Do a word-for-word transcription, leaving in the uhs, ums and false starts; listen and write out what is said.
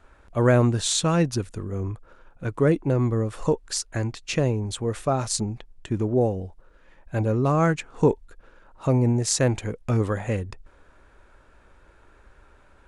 Around the sides of the room a great number of hooks and chains were fastened to the wall, and a large hook hung in the centre overhead.